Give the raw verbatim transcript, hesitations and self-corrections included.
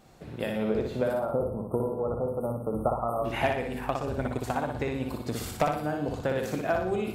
يعني ما بقتش بقى خايف من الطرق ولا خايف ان انا تنتحر. الحاجه دي حصلت انا كنت في عالم تاني، كنت في تايم لاين مختلف. في الاول